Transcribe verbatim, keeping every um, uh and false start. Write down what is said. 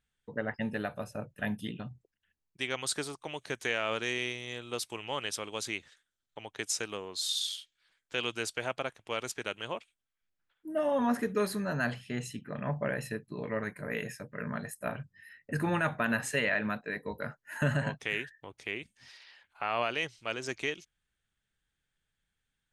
porque la gente la pasa tranquilo. Digamos que eso es como que te abre los pulmones o algo así, como que se los, te los despeja para que puedas respirar mejor. No, más que todo es un analgésico, ¿no? Para ese tu dolor de cabeza, para el malestar. Es como una panacea el mate de coca. Ok, ok. Ah, vale, vale, Ezequiel.